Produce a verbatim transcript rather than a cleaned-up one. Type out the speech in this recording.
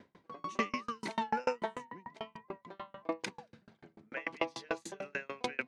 Jesus loves me. Maybe just a little bit